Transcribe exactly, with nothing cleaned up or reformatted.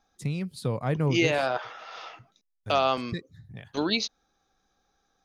team, so I know. Yeah. This. Um, yeah. Breece